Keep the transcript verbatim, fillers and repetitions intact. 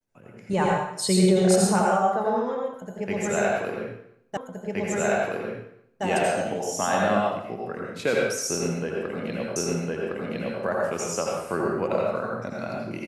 Like, yeah, so you're doing some potluck going on? Other people exactly. Other people exactly. Yeah, people sign up, people bring chips, and they bring, you know, and they bring, you know, breakfast stuff, fruit, whatever, and then we